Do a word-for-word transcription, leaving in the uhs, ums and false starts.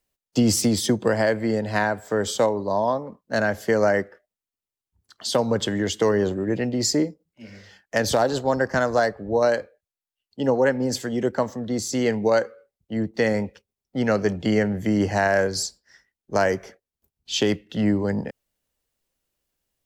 D C super heavy and have for so long. And I feel like so much of your story is rooted in D C. Mm-hmm. And so I just wonder kind of like what, you know, what it means for you to come from D C and what you think, you know, the D M V has like shaped you and